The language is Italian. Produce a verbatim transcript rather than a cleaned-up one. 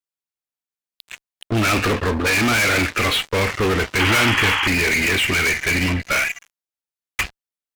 Un altro problema era il trasporto delle pesanti artiglierie sulle vette di montagna.